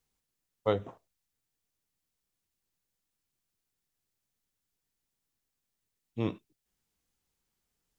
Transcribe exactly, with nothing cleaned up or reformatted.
Ouais. Hmm.